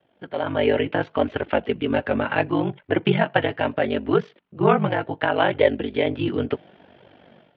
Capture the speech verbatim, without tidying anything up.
Setelah mayoritas konservatif di Mahkamah Agung berpihak pada kampanye Bush, Gore mengaku kalah dan berjanji untuk